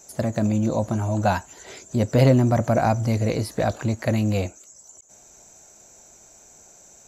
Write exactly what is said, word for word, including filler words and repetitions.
इस तरह का मेन्यू ओपन होगा। ये पहले नंबर पर आप देख रहे हैं, इस पर आप क्लिक करेंगे।